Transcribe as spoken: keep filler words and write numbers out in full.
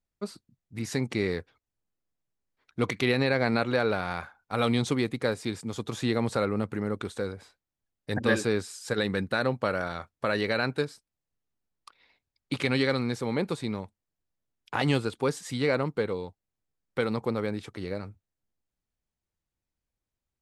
Pues, dicen que lo que querían era ganarle a la, a la Unión Soviética, decir, nosotros sí llegamos a la Luna primero que ustedes. Ándale. Entonces se la inventaron para, para llegar antes y que no llegaron en ese momento, sino años después. Sí llegaron, pero, pero no cuando habían dicho que llegaron.